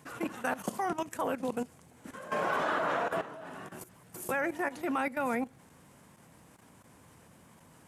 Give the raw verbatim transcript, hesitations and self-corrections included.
That horrible colored woman. Where exactly am I going?